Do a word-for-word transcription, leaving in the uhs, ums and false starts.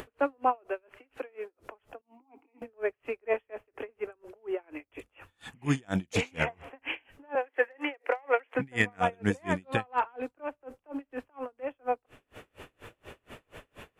samo malo da vas ispravim, pošto moj prezim uvek svi greši, ja se prezivam Gujaničić. Gujaničić, evo. Nadam se da nije problem što nije, sam ovaj odreagovala, ali prosto to mi se stalno dešava.